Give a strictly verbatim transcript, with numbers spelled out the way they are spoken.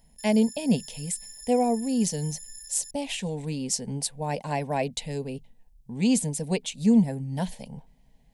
And in any case, there are reasons, special reasons, why I ride Towie, reasons of which you know nothing.